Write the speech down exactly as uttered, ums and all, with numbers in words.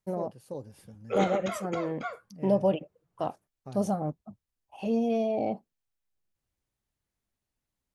の、そうです、そうですよね。流れ山ええ、登りとか、はい。登山。へえ。